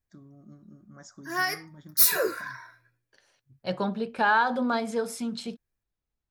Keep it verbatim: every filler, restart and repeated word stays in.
um, umas coisas, eu imagino que é complicado. É complicado, mas eu senti